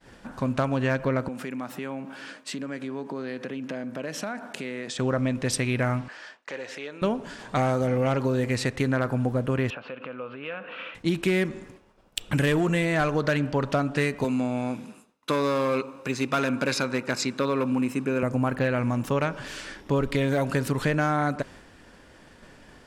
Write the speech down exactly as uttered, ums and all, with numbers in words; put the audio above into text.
Contamos ya con la confirmación, si no me equivoco, de treinta empresas que seguramente seguirán creciendo a lo largo de que se extienda la convocatoria y se acerquen los días, y que reúne algo tan importante como todas las principales empresas de casi todos los municipios de la comarca de la Almanzora, porque aunque en Zurgena